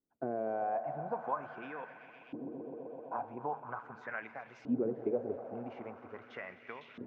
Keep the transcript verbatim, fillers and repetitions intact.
Ehm, è venuto fuori che io avevo una funzionalità residua del fegato del quindici venti per cento